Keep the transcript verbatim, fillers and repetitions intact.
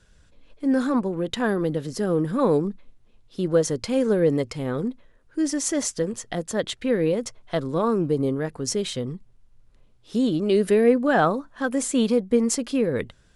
In the humble retirement of his own home, he was a tailor in the town, whose assistance at such periods had long been in requisition. He knew very well how the seat had been secured.